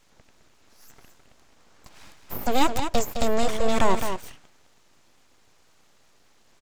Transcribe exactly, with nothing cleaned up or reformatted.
Свет из иных миров.